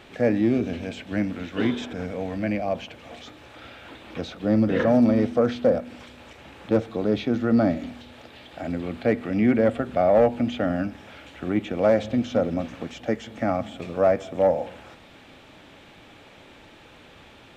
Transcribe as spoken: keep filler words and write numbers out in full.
tell you that this agreement was reached uh, over many obstacles. This agreement is only a first step. Difficult issues remain, and it will take renewed effort by all concerned to reach a lasting settlement which takes account of the rights of all.